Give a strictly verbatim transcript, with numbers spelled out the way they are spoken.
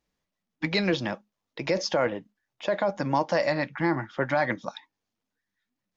Beginner's note: to get started, check out the multi-edit grammar for Dragonfly.